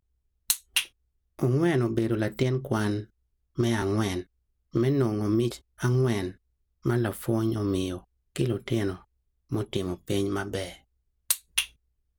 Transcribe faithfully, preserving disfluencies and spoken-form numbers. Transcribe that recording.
Ongwen obedo latin kwan me angwen me nongo mic angwen ma lapwony omiyo ki lutino mutimo penj maber.